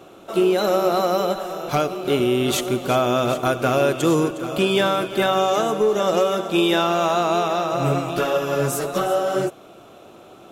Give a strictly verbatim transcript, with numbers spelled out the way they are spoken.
किया हक इश्क का अदा जो किया क्या बुरा किया। मुमताज़